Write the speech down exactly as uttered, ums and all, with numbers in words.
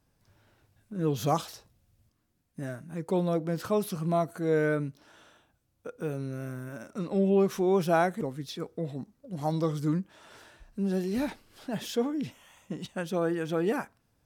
Heel zacht. Ja, hij kon ook met het grootste gemak uh, een, uh, een ongeluk veroorzaken of iets onge- onhandigs doen. En dan zei hij, ja, sorry. Ja, zo, zo ja.